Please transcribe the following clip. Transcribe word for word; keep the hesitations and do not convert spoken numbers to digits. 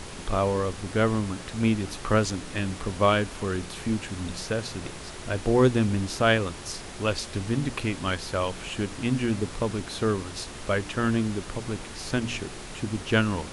power of the government to meet its present and provide for its future necessities. I bore them in silence, lest to vindicate myself should injure the public service by turning the public censure to the general